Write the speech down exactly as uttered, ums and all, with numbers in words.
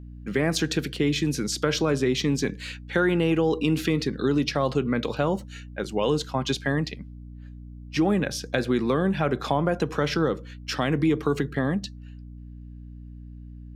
advanced certifications and specializations in perinatal, infant, and early childhood mental health, as well as conscious parenting. Join us as we learn how to combat the pressure of trying to be a perfect parent,